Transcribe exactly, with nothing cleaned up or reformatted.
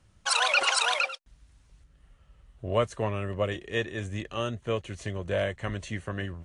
What's going on, everybody? It is the Unfiltered Single Dad coming to you from a